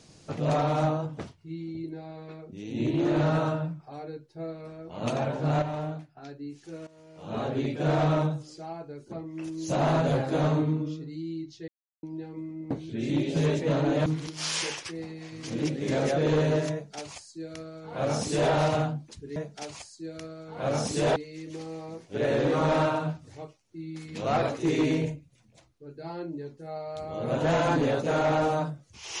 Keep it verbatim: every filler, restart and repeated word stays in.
Hina, Hina, Artha, Artha, Adika, Adika, Sadakam, Sadakam, Shri Chaitanyam, Shri Chaitanyam, Nityate, Asya, Asya, Asya, Asya, Prema, Prema, Bhakti, Bhakti, Vadanyata, Vadanyata,